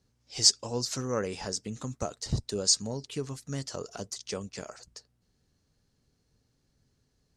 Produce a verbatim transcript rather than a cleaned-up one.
His old Ferrari has been compact to a small cube of metal at the junkyard.